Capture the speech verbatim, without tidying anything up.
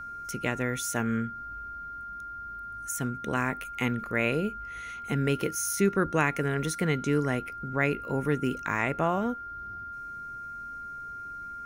together some some black and gray and make it super black. And then I'm just going to do like right over the eyeball.